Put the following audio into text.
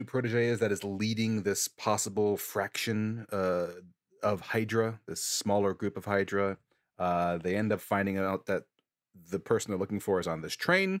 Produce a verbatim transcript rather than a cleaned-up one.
protege is that is leading this possible fraction uh, of Hydra, this smaller group of Hydra. Uh, they end up finding out that the person they're looking for is on this train.